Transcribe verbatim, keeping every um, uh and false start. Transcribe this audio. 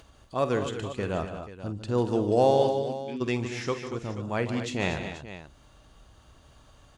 Others took it up, until the wall building shook with a mighty chant.